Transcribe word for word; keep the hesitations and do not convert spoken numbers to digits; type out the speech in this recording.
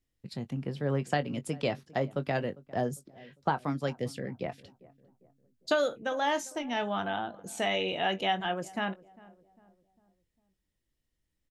which I think is really exciting. It's a gift. I look at it as platforms like this are a gift. So the last thing I want to say, again, I was kind of